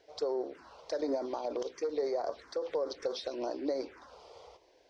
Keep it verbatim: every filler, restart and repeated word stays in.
to talinga malo tele ya topor to sanga nei